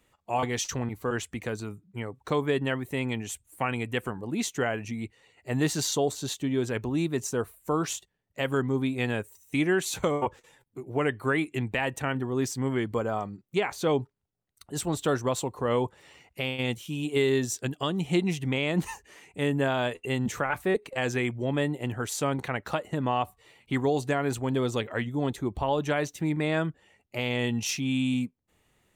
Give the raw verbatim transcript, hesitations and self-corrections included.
August twenty-first because of, you know, COVID and everything, and just finding a different release strategy. And this is Solstice Studios. I believe it's their first ever movie in a theater. So what a great and bad time to release the movie. But um, yeah, so this one stars Russell Crowe, and he is an unhinged man in uh, in traffic as a woman and her son kind of cut him off. He rolls down his window, is like, "Are you going to apologize to me, ma'am?" And she